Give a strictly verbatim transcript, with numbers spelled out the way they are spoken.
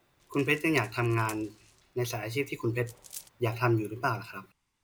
คุณเพชรยังอยากทำงานในสายอาชีพที่คุณเพชรอยากทำอยู่หรือเปล่าครับ